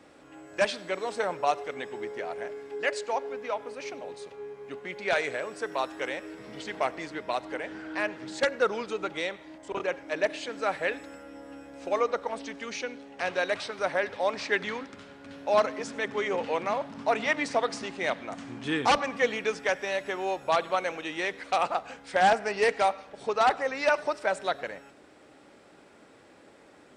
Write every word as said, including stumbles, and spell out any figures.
दहशतगर्दों से हम बात करने को भी तैयार हैं। Let's talk with the opposition also. जो पीटीआई है उनसे बात करें, दूसरी पार्टीज में बात करें, and set the rules of the game so that elections are held, follow the constitution and the elections are held on schedule, और इसमें कोई हो ना हो। और ये भी सबक सीखें अपना। अब इनके लीडर्स कहते हैं कि वो बाजवा ने मुझे ये कहा, फैज ने ये कहा। खुदा के लिए आप खुद फैसला करें।